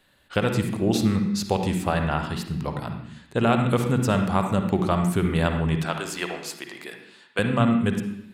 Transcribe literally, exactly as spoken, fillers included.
relativ großen Spotify-Nachrichtenblog an. Der Laden öffnet sein Partnerprogramm für mehr Monetarisierungswillige. Wenn man mit